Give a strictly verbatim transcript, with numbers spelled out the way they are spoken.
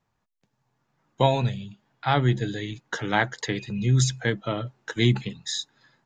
Bonnie avidly collected newspaper clippings.